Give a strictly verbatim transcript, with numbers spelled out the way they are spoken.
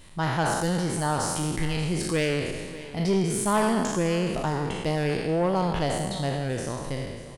My husband is now sleeping in his grave, and in his silent grave I would bury all unpleasant memories of him.